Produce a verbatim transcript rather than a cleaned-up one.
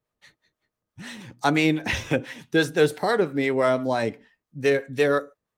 I mean, there's there's part of me where I'm like, there there